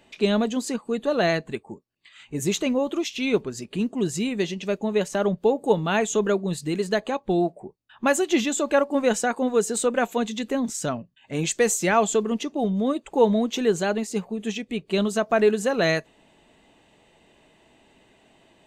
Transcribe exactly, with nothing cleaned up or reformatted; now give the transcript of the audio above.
esquema de um circuito elétrico. Existem outros tipos e que, inclusive, a gente vai conversar um pouco mais sobre alguns deles daqui a pouco. Mas, antes disso, eu quero conversar com você sobre a fonte de tensão, em especial sobre um tipo muito comum utilizado em circuitos de pequenos aparelhos elétricos.